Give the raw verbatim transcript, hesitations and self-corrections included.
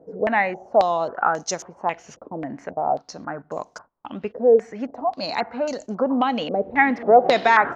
when I saw uh, Jeffrey Sachs's comments about my book, um, because he told me I paid good money. My parents broke their backs